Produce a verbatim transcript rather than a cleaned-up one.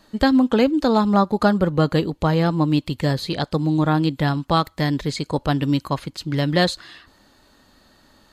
Pemerintah mengklaim telah melakukan berbagai upaya memitigasi atau mengurangi dampak dan risiko pandemi covid sembilan belas